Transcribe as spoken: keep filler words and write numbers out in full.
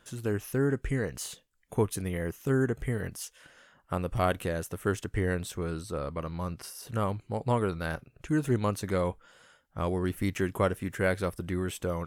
This is their third appearance, quotes in the air, third appearance on the podcast. The first appearance was uh, about a month, no, longer than that, two or three months ago, uh, where we featured quite a few tracks off the Doer Stone.